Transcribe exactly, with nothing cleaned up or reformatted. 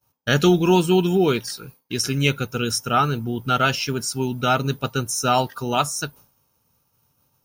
Эта угроза удвоится, если некоторые страны будут наращивать свой ударный потенциал класса.